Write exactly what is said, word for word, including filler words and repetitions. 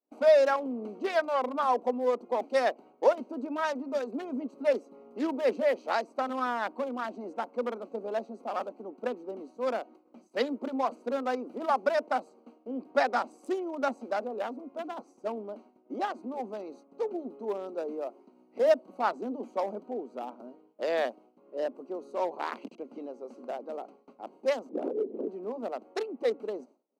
Feira, um dia normal como outro qualquer, oito de maio de dois mil e vinte e três, e o B G já está no ar com imagens da câmera da T V Leste instalada aqui no prédio da emissora, sempre mostrando aí Vila Bretas, um pedacinho da cidade, aliás, um pedação, né? E as nuvens tumultuando aí, ó, fazendo o sol repousar, né? É, é, porque o sol racha aqui nessa cidade, olha lá, a pesca de nuvem, ela trinta e três